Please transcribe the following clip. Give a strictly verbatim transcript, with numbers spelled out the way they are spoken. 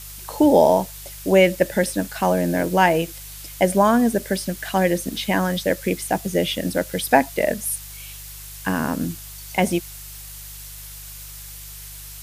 cool with the person of color in their life, as long as the person of color doesn't challenge their presuppositions or perspectives. Um, as you